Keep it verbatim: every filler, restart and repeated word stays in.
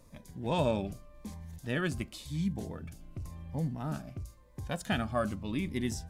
Whoa, there is the keyboard. Oh my, that's kind of hard to believe. It is